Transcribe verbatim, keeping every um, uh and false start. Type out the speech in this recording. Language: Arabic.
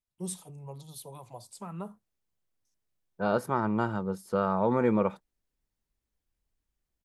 نسخه من المالديفز موجوده في مصر، تسمع عنها؟ اسمع عنها بس آه، عمري ما رحت.